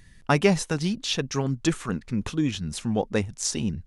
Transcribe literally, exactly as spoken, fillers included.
I guess that each had drawn different conclusions from what they had seen.